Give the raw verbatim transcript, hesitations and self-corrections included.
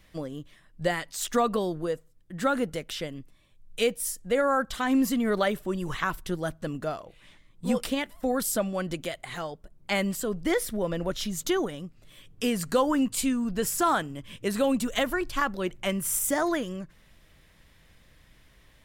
that struggle with drug addiction, it's there are times in your life when you have to let them go. You well, can't force someone to get help. And so this woman, what she's doing is going to The Sun, is going to every tabloid and selling